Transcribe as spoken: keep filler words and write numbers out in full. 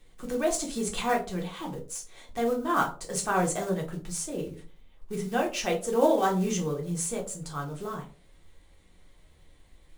For the rest of his character and habits, they were marked, as far as Elinor could perceive, with no traits at all unusual in his sex and time of life.